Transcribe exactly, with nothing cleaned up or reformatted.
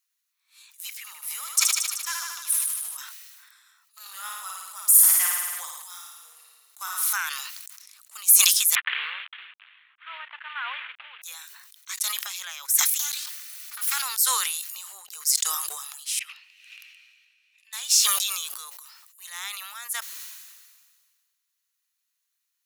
Vipimo vyote mpaka kujifungua. Mume wangu amekuwa msaada mkubwa kwangu. Kwa mfano, kunisindikiza au hata kama hawezi kuja, atanipa hela ya usafiri. Mfano mzuri ni huu ujauzito wangu wa mwisho. Naishi mjini Igogo, wilayani Mwanza.